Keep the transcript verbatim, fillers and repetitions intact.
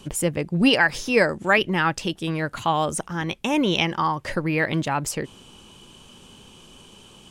Pacific. We are here right now taking your calls on any and all career and job search